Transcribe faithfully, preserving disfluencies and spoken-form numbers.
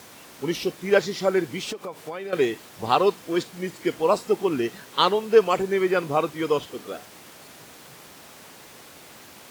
উনিশশো তিরাশি সালের বিশ্বকাপ ফাইনালে ভারত ওয়েস্ট ইন্ডিজকে পরাস্ত করলে আনন্দে মাঠে নেমে যান ভারতীয় দর্শকরা।